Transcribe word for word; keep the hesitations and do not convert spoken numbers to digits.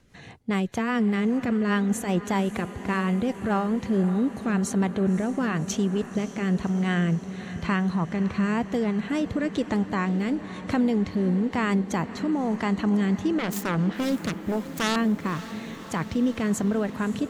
นายจ้างนั้นกำลังใส่ใจกับการเรียกร้องถึงความสมดุลระหว่างชีวิตและการทำงานทางหอการค้าเตือนให้ธุรกิจต่างๆนั้นคำนึงถึงการจัดชั่วโมงการทำงานที่เหมาะสมให้กับลูกจ้างค่ะจากที่มีการสำรวจความคิด